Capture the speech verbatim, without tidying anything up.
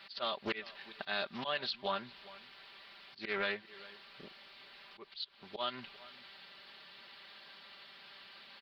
start with uh, minus one, zero, whoops, one,